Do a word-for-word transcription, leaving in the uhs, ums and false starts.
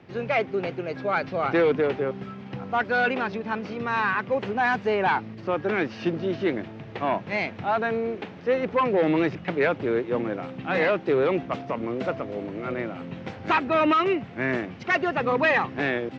时阵甲伊炖的炖的出来出来。对对对。大哥，你嘛是有贪心嘛？啊，果子那遐济啦。说真的，新鲜性的哦。哎。啊，咱这一般五门的是较袂晓钓用的啦，啊，会晓钓的拢十十门到十五门安尼啦。十五门？哎。一摆钓十五尾哦。哎。